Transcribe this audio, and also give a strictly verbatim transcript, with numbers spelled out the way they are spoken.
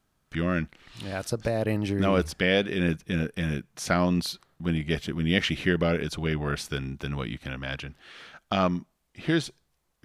Bjorn. Yeah, it's a bad injury. No, it's bad, and it and it, and it sounds when you get it when you actually hear about it, it's way worse than than what you can imagine. Um, here's